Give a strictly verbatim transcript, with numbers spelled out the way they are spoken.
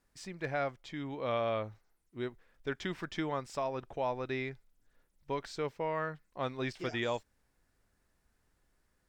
seem to have two. Uh, we have, they're two for two on solid quality books so far, on at least for yes. the elf.